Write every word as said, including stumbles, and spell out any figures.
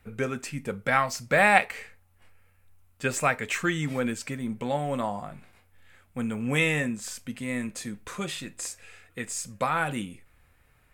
ability to bounce back, just like a tree when it's getting blown on. When the winds begin to push its its body